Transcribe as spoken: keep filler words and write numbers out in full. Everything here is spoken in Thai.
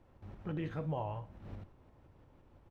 สวัสดีครับหมอ